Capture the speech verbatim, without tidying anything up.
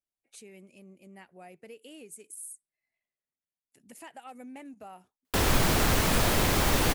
you in, in, in that way. But it is, it's the fact that I remember